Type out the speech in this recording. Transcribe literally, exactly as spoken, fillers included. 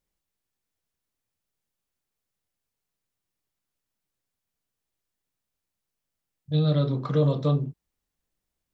우리나라도 그런 어떤